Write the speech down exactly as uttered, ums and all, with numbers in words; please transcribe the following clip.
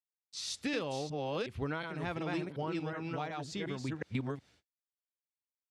Still, if we're not going to have an elite one wideout receiver, we